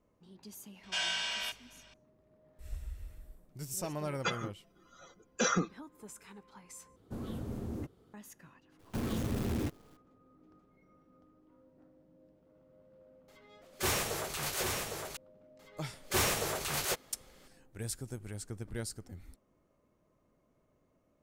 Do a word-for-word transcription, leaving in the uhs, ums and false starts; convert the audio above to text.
Need to say how this is самое, наверное, поймешь. Built this kind of place. Prescott, of course. Прескоты, прескоты, прескоты.